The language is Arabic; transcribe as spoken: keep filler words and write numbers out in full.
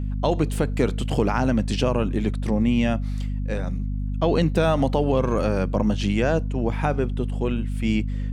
أو بتفكر تدخل عالم التجارة الإلكترونية، أو أنت مطور برمجيات وحابب تدخل في